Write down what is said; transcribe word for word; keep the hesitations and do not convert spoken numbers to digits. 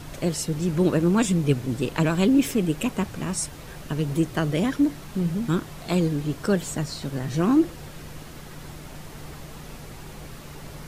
Elle se dit, bon, ben, moi je vais me débrouiller. Alors elle lui fait des cataplasmes avec des tas d'herbes. Mmh. Hein, elle lui colle ça sur la jambe.